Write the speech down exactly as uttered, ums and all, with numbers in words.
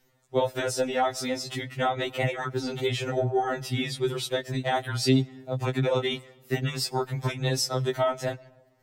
Both this and the Oxley Institute cannot make any representation or warranties with respect to the accuracy, applicability, fitness, or completeness of the content.